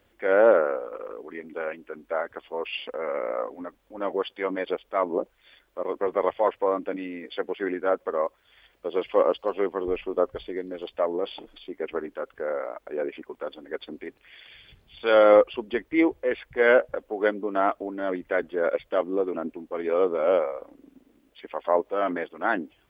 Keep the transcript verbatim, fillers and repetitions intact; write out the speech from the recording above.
que hauríem d'intentar que fos eh, una, una qüestió més estable. Els de reforç poden tenir la possibilitat, però les, les coses de ciutat que siguin més estables sí que és veritat que hi ha dificultats en aquest sentit. L'objectiu és que puguem donar un habitatge estable durant un període de, si fa falta, més d'un any.